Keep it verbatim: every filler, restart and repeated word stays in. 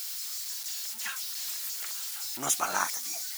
No sballatevi.